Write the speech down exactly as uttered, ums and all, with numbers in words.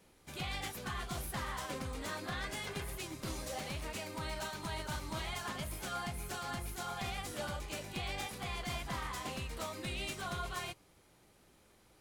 ¿Quieres pa' gozar? Con una mano en mi cintura, deja que mueva, mueva, mueva. Eso, eso, eso es lo que quieres de verdad. Y conmigo baila.